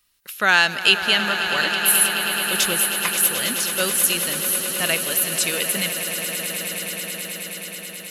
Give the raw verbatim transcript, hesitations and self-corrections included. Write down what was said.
from A P M Reports, which was excellent, both seasons that I've listened to. It's an